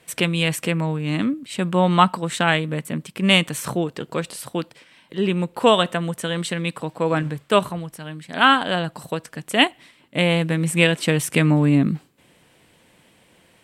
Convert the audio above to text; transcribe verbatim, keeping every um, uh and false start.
הסכם יהיה הסכם או אי אם, שבו מקרו-שי בעצם תקנה את הזכות, תרכוש את הזכות, למכור את המוצרים של מיקרו-קוגן בתוך המוצרים שלה, ללקוחות קצה, במסגרת של הסכם או אי אם.